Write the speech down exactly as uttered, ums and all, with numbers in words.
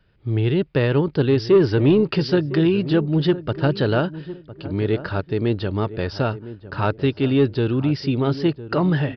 मेरे पैरों तले से जमीन खिसक गई जब मुझे पता चला कि मेरे खाते में जमा पैसा खाते के लिए जरूरी सीमा से कम है।